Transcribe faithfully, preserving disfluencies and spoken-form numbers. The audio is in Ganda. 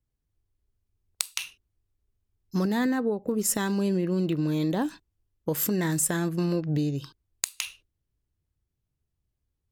munaana bw'okubisaamu emirundi mwenda ofuna nsanvu mu bbiri.